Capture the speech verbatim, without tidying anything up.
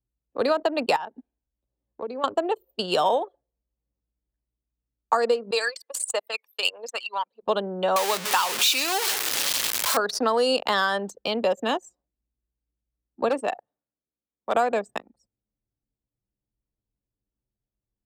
What do you want them to get? What do you want them to feel? Are they very specific things that you want people to know about you personally and in business? What is it? What are those things?